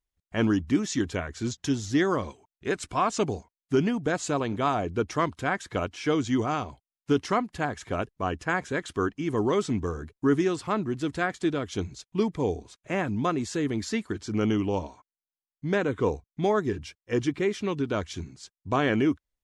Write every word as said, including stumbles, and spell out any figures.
and reduce your taxes to zero. It's possible. The new best-selling guide, The Trump Tax Cut, shows you how. The Trump Tax Cut by tax expert Eva Rosenberg reveals hundreds of tax deductions, loopholes, and money-saving secrets in the new law. Medical, mortgage, educational deductions. Buy a new